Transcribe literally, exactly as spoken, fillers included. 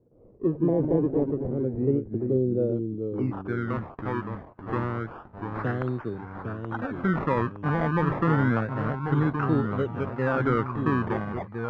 It's more difficult to kind of link between the East and West Coast sounds or sounds. I think so. I've never seen them like that. The, the, the idea of food.